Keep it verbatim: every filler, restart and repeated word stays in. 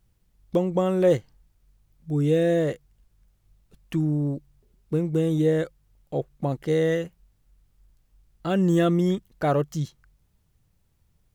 Kpangban le boyɛ tu gbengben yɛ okpan kɛ ania mi karɔti.